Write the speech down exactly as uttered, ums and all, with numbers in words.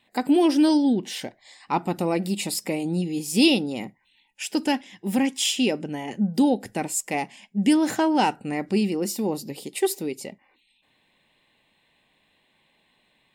как можно лучше, а патологическое невезение, что-то врачебное, докторское, белохалатное появилось в воздухе. Чувствуете?